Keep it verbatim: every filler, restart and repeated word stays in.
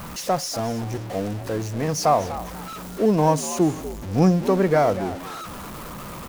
Estação de Contas mensal. O nosso muito obrigado.